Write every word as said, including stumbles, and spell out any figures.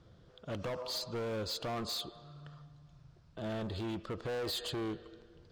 adopts the stance and he prepares to